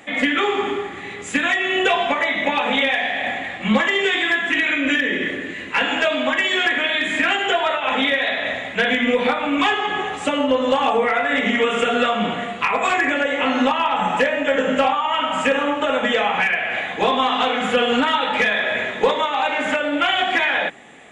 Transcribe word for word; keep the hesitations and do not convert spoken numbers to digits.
சிறந்த படைப்பாகிய மனித இனத்திலிருந்து அந்த மனிதர்களில் சிறந்தவராகிய நபி முஹம்மது ஸல்லல்லாஹு அலைஹி வஸல்லம் அவர்களை அல்லாஹ் தேர்ந்தெடுத்தான் சிறந்த நபியாக. வமா அர்ஸல்னாக